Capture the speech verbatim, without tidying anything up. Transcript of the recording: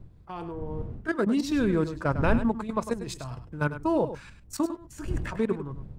あの例えばにじゅうよじかん何も食いませんでしたってなると、その次食べるもの